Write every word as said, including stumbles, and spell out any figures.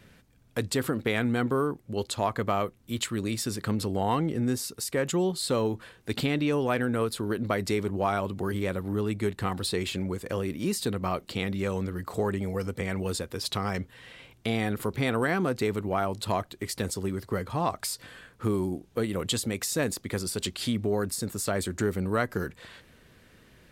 A different band member will talk about each release as it comes along in this schedule. So the Candio liner notes were written by David Wild, where he had a really good conversation with Elliot Easton about Candio and the recording and where the band was at this time. And for Panorama, David Wild talked extensively with Greg Hawkes, who, you know, it just makes sense because it's such a keyboard synthesizer-driven record.